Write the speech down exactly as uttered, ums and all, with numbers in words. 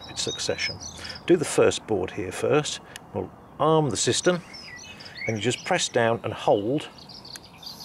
in succession. Do the first board here first. We'll arm the system and you just press down and hold